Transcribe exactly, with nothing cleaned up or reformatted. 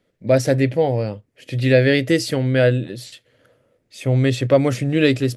Bah, ça dépend en vrai, hein. Je te dis la vérité, si on met, à l- si on met, je sais pas, moi je suis nul avec les,